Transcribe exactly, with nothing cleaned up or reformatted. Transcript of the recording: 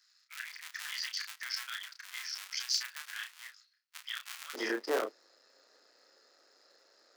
Avec tous les écrits que je dois lire tous les jours, j'essaierai de la lire. Ou bien au moins d'y jeter un